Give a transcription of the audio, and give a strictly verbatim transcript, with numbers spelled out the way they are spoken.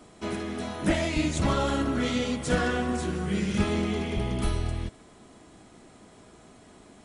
May each one return to read.